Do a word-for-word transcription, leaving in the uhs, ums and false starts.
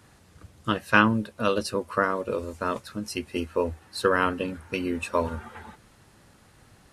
I found a little crowd of about twenty people surrounding the huge hole.